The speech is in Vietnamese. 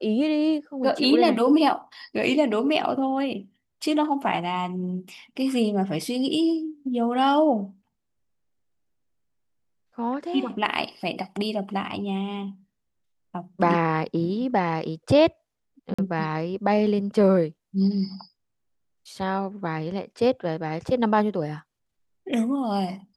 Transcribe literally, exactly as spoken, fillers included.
ý đi, không cần Gợi chịu ý là đây. đố mẹo, gợi ý là đố mẹo thôi, chứ nó không phải là cái gì mà phải suy nghĩ nhiều đâu. Khó Đi thế. đọc lại, phải đọc đi đọc lại nha. Đọc đi. Bà ý bà ý chết, Ừ. bà ấy bay lên trời. Ừ. Sao bà ấy lại chết, và bà ấy chết năm bao nhiêu tuổi à? Đúng rồi.